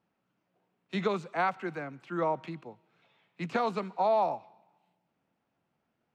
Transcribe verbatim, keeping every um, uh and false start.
He goes after them through all people. He tells them all